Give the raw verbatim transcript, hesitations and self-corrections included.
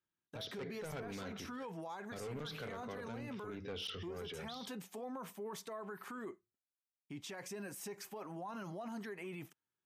That could be especially true of wide receiver Keandre Lambert, who is a talented former four-star recruit. He checks in at six foot one and one hundred eighty.